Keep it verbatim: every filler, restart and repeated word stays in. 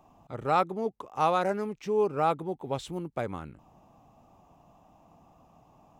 راگمُک آوارہنم چھُ راگمُک وسوُن پیمانہ۔